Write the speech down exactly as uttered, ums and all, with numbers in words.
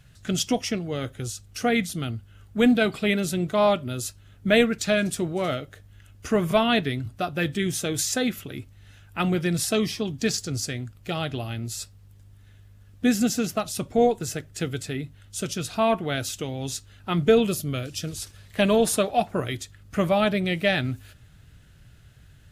construction workers, tradesmen, window cleaners and gardeners may return to work, providing that they do so safely and within social distancing guidelines. Businesses that support this activity, such as hardware stores and builders merchants, can also operate, providing again